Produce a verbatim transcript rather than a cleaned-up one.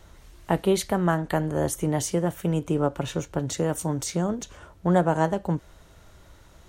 Aquells que manquen de destinació definitiva per suspensió de funcions una vegada completat.